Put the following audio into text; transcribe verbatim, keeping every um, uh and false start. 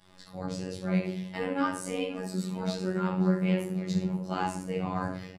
courses, right? And I'm not saying that those courses are not more advanced than your typical classes, they are.